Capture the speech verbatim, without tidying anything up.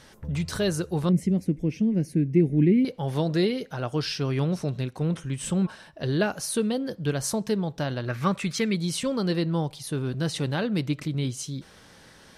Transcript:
Du treize au vingt-six mars prochain va se dérouler en Vendée, à La Roche-sur-Yon, Fontenay-le-Comte, Luçon, la semaine de la santé mentale, la vingt-huitième édition d'un événement qui se veut national mais décliné ici